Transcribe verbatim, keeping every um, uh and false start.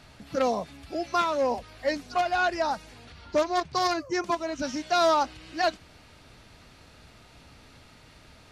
Entró un mago, entró al área, tomó todo el tiempo que necesitaba. La